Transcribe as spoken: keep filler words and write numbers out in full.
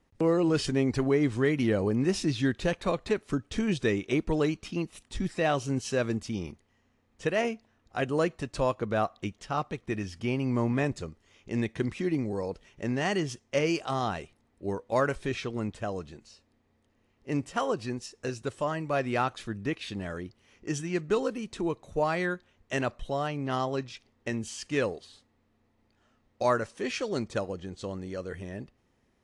You're listening to Wave Radio, and this is your Tech Talk tip for Tuesday, April eighteenth, two thousand seventeen. Today, I'd like to talk about a topic that is gaining momentum in the computing world, and that is A I, or artificial intelligence. Intelligence, as defined by the Oxford Dictionary, is the ability to acquire and apply knowledge and skills. Artificial intelligence, on the other hand,